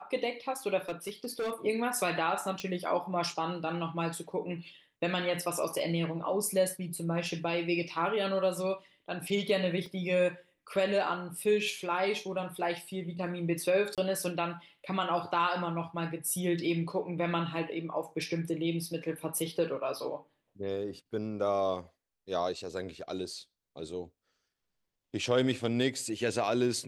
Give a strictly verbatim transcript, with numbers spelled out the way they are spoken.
abgedeckt hast oder verzichtest du auf irgendwas? Weil da ist natürlich auch immer spannend, dann nochmal zu gucken, wenn man jetzt was aus der Ernährung auslässt, wie zum Beispiel bei Vegetariern oder so, dann fehlt ja eine wichtige Quelle an Fisch, Fleisch, wo dann vielleicht viel Vitamin B zwölf drin ist und dann kann man auch da immer nochmal gezielt eben gucken, wenn man halt eben auf bestimmte Lebensmittel verzichtet oder so. Nee, ich bin da, ja, ich esse eigentlich alles. Also ich scheue mich von nichts, ich esse alles,